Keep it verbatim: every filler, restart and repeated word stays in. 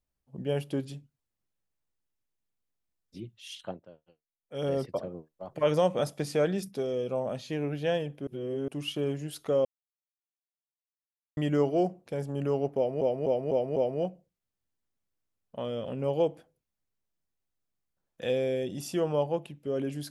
Ou bien je te dis. Dis, je serais Euh, intéressé de par, savoir. par exemple, un spécialiste, euh, genre un chirurgien, il peut euh, toucher jusqu'à mille euros, quinze mille euros par mois, par mois, par mois, par mois, par mois, en, en Europe. Et ici au Maroc, il peut aller jusqu'à